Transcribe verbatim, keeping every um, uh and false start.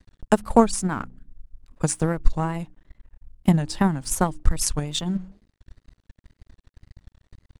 "Of course not," was the reply, in a tone of self-persuasion.